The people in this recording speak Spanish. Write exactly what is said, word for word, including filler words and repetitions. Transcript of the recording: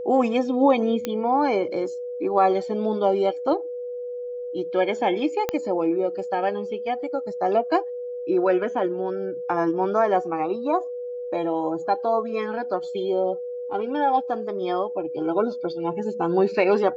Uy, es buenísimo, e- es, igual, es en mundo abierto y tú eres Alicia que se volvió, que estaba en un psiquiátrico, que está loca y vuelves al mundo, al mundo de las maravillas, pero está todo bien retorcido. A mí me da bastante miedo porque luego los personajes están muy feos y